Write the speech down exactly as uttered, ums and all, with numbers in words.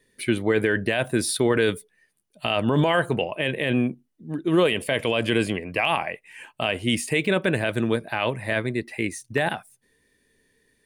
where their death is sort of um, remarkable. And, and really, in fact, Elijah doesn't even die. Uh, he's taken up in heaven without having to taste death.